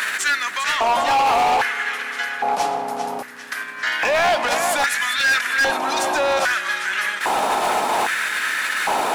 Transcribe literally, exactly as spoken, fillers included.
in the bone. Ever since my left leg was done.